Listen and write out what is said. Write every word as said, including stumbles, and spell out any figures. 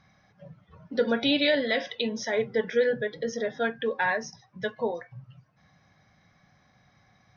The material left inside the drill bit is referred to as the core.